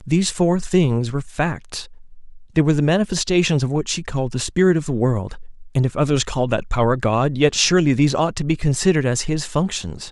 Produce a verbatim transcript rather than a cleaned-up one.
These four things were facts. They were the manifestations of what she called the spirit of the world, and if others called that power God, yet surely these ought to be considered as his functions.